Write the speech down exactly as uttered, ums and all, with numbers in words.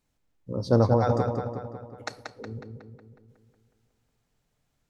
عشان اخواتك.